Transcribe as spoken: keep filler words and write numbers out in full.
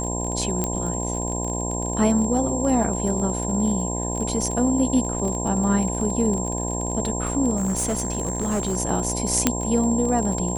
she replied. I am well aware of your love for me, which is only equalled by mine for you, but a cruel necessity obliges us to seek the only remedy